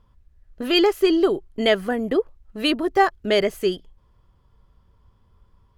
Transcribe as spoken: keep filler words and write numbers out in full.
విలసిల్లు నెవ్వఁడు విభుత మెఱసి